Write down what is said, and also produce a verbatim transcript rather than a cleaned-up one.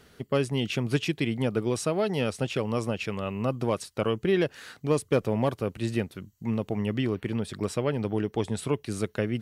Не позднее, чем за четыре дня до голосования, сначала назначено на двадцать второе апреля, двадцать пятого марта президент, напомню, объявил о переносе голосования на более поздний срок из-за ковид